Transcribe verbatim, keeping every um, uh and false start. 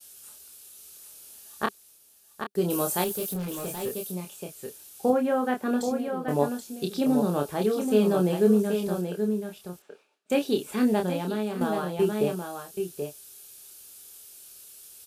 秋にも最適な季節、紅葉が楽しめるのも生き物の多様性の恵みの一つ。ぜひ三田の山々は歩いて